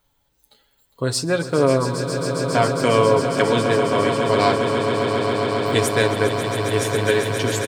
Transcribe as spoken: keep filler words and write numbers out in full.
Consider că dacă te muți din lumea șocolatei, este în be este în beneficiul